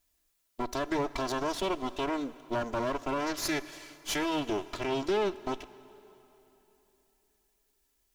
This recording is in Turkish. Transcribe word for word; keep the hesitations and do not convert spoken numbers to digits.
Bu tabii o kazadan sonra motorun lambaları falan hepsi şey oldu, kırıldı.